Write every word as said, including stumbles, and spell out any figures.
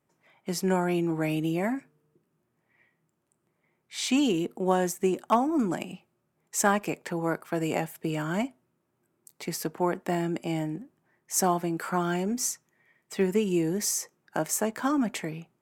is Noreen Rainier. She was the only psychic to work for the F B I to support them in solving crimes through the use of psychometry.